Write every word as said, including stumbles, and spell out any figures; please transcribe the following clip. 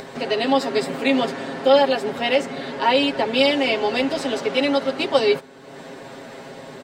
que tenemos o que sufrimos todas las mujeres, hay también eh, momentos en los que tienen otro tipo de